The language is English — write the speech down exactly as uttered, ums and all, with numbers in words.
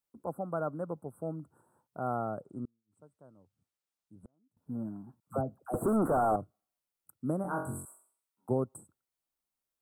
perform, but I've never performed uh, in such kind of event. Yeah. But I think uh, many artists got